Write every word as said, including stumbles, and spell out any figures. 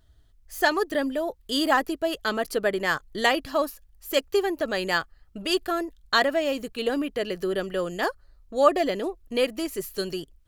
సముద్రంలో ఈ రాతిపై అమర్చబడిన లైట్ హౌస్ శక్తివంతమైన బీకాన్ అరవై ఐదు కిలోమీటర్ల దూరంలో ఉన్న ఓడలను నిర్దేశిస్తుంది.